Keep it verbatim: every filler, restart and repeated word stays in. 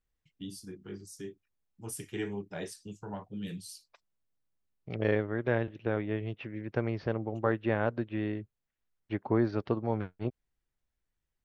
difícil depois você, você querer voltar e se conformar com menos. É verdade, Léo. E a gente vive também sendo bombardeado de, de coisas a todo momento.